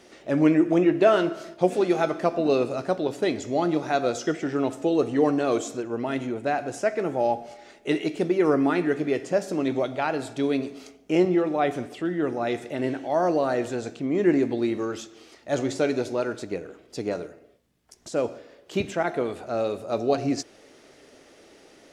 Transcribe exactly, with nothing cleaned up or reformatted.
And when you're, when you're done, hopefully you'll have a couple of a couple of things. One, you'll have a scripture journal full of your notes that remind you of that. But second of all, it, it can be a reminder, it can be a testimony of what God is doing in your life and through your life and in our lives as a community of believers as we study this letter together. together. So keep track of, of, of what he's